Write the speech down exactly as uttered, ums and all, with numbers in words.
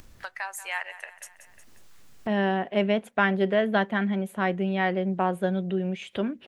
Mutlaka ziyaret et. Eee, evet, bence de zaten, hani, saydığın yerlerin bazılarını duymuştum.